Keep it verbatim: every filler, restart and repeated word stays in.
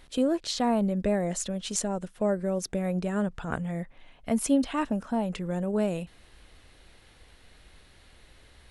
She looked shy and embarrassed when she saw the four girls bearing down upon her, and seemed half inclined to run away.